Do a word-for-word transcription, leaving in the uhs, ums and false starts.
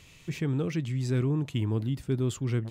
by się mnożyć wizerunki i modlitwy do służebnictwa